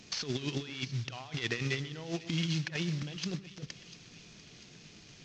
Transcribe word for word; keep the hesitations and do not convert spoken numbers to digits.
absolutely dogged. And, and you know, you, you mentioned the, the